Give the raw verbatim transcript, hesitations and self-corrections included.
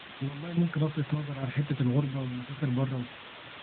والله ممكن الفت نظر على حته الغربه والمسافر بره